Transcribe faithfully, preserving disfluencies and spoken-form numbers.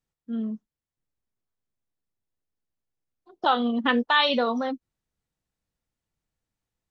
Ừ. Còn hành tây được không em?